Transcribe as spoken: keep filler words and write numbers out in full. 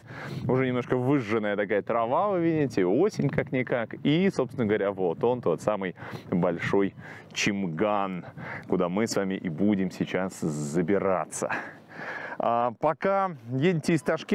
Уже немножко выжженная такая трава, вы видите, осень как-никак. И, собственно говоря, вот он, тот самый большой Чимган, куда мы с вами и будем сейчас забираться. А пока едете из Ташкента,